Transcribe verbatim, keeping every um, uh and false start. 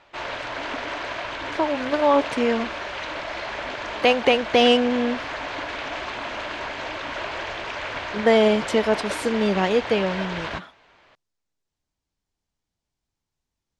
적 없는 것 같아요. 땡땡땡. 네, 제가 졌습니다. 일 대 영입니다.